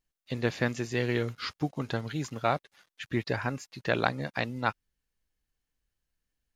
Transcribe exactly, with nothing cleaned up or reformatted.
In der Fernsehserie "Spuk unterm Riesenrad" spielte Hans-Dieter Lange einen Narren.